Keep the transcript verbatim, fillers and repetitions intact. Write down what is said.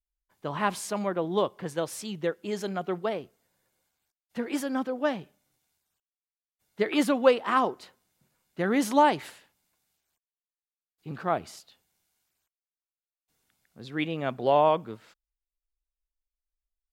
They'll have somewhere to look because they'll see there is another way. There is another way. There is a way out. There is life in Christ. I was reading a blog of